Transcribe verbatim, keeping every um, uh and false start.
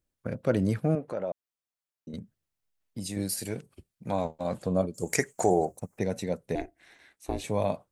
やっぱり日本からい移住する、まあ、となると結構勝手が違って、最初は